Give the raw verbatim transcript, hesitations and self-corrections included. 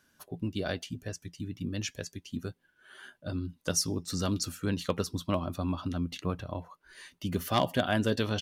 gucken, die I T-Perspektive, die Mensch-Perspektive, ähm, das so zusammenzuführen. Ich glaube, das muss man auch einfach machen, damit die Leute auch die Gefahr auf der einen Seite verstehen,